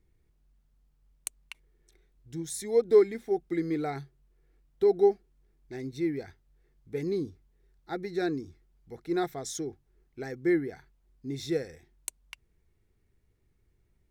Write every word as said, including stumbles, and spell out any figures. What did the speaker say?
Du siwo do liƒo kpli mi la: Togo, Nigeria, Benin, Abidjan, Burkina Faso, Liberia, Niger.